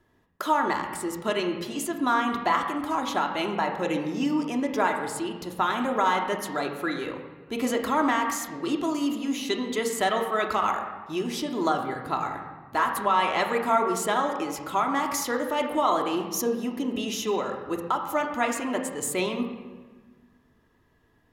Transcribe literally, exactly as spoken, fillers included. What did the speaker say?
CarMax is putting peace of mind back in car shopping by putting you in the driver's seat to find a ride that's right for you. Because at CarMax, we believe you shouldn't just settle for a car. You should love your car. That's why every car we sell is CarMax certified quality, so you can be sure, with upfront pricing that's the same